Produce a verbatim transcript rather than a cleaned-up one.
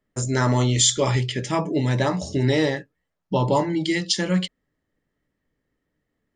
از نمایشگاه کتاب اومدم خونه، بابام میگه چرا